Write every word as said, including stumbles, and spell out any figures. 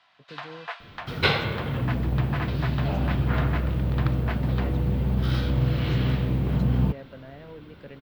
तो जो बनाया है और ये करंट